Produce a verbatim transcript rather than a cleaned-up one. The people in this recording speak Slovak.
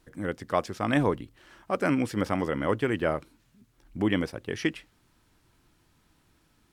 recykláciu sa nehodí. A ten musíme samozrejme oddeliť a budeme sa tešiť.